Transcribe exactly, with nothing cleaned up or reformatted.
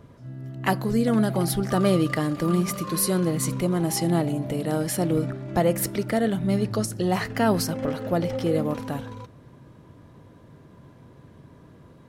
Acudir a una consulta médica ante una institución del Sistema Nacional Integrado de Salud para explicar a los médicos las causas por las cuales quiere abortar.